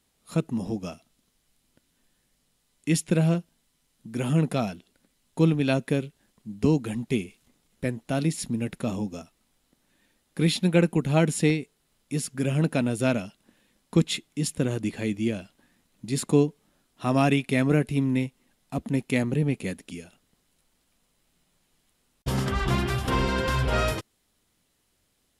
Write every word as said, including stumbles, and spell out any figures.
खत्म होगा। इस तरह ग्रहण काल कुल मिलाकर दो घंटे पैंतालीस मिनट का होगा। कृष्णगढ़ कुठार से इस ग्रहण का नज़ारा कुछ इस तरह दिखाई दिया, जिसको हमारी कैमरा टीम ने अपने कैमरे में कैद किया।